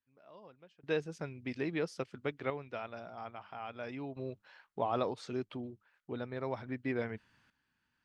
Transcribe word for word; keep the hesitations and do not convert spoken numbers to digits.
اه المشهد ده اساسا بتلاقيه بيأثر في الباك جراوند على على على يومه وعلى اسرته، ولما يروح البيت بيعمل